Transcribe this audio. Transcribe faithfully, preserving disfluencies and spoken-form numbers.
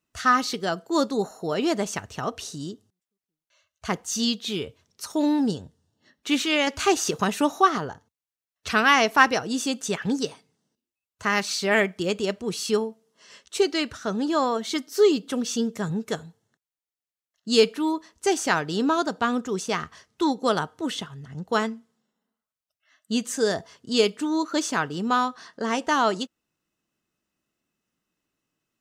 他是个过度活跃的小调皮。他机智聪明，只是太喜欢说话了，常爱发表一些讲演。他时而喋喋不休，却对朋友是最忠心耿耿。野猪在小狸猫的帮助下度过了不少难关。一次，野猪和小狸猫来到一